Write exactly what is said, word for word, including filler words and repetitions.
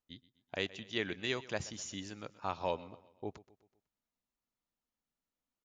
a étudié le néoclassicisme à Rome au